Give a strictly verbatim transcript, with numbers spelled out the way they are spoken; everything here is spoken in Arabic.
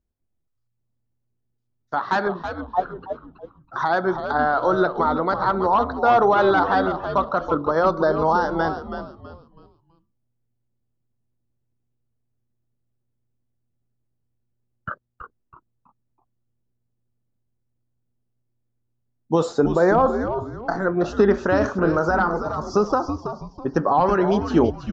فحابب حابب اقول لك معلومات عنه اكتر، ولا حابب تفكر في البياض لانه امن؟ بص، البياض احنا بنشتري فراخ من مزارع متخصصة، بتبقى عمر مية يوم.